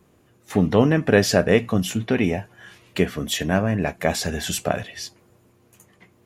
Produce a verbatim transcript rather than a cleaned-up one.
Fundó una empresa de consultoría que funcionaba en la casa de sus padres.